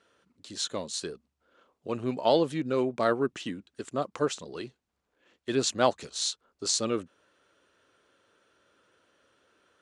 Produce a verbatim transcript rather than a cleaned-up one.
Giscon said, one whom all of you know by repute, if not personally. It is Malchus, the son of